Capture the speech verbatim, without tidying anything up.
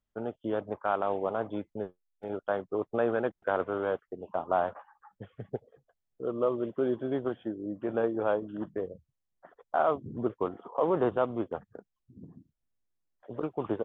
मैंने किया निकाला होगा ना जीतने टाइम पे, उतना ही मैंने घर पे बैठ के निकाला है। मतलब बिल्कुल इतनी खुशी हुई कि नहीं भाई जीते हैं। अब बिल्कुल, और वो डिजर्व भी करते हैं, बिल्कुल डिजर्व।